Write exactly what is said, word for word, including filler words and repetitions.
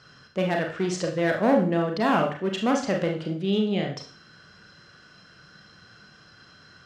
They had a priest of their own, no doubt, which must have been convenient.